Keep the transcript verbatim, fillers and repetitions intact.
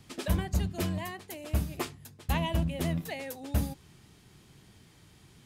Toma chocolate, págalo que de feo.